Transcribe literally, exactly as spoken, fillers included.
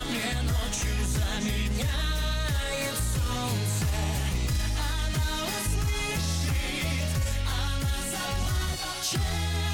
Мне ночью заменяет солнце. Она услышит, она заплачет.